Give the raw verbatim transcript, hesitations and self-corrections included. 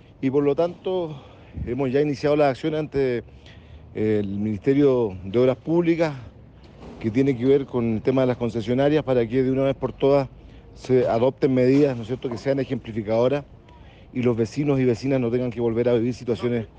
y por lo tanto hemos ya iniciado las acciones ante el Ministerio de Obras Públicas, que tiene que ver con el tema de las concesionarias, para que de una vez por todas se adopten medidas, ¿no es cierto?, que sean ejemplificadoras y los vecinos y vecinas no tengan que volver a vivir situaciones